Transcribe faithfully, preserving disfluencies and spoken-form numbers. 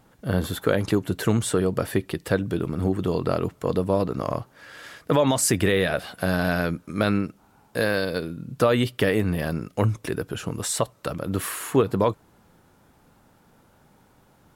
Så skulle jeg egentlig opp til Tromsø og jobbe. Jeg fikk et tilbud om en hovedrolle der oppe, og da var det noe, det var masse greier. Men da gikk jeg inn i en ordentlig depresjon. Da satt jeg med, da for jeg tilbake.